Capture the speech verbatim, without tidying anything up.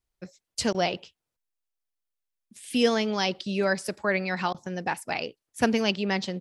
to like feeling like you're supporting your health in the best way. Something like you mentioned,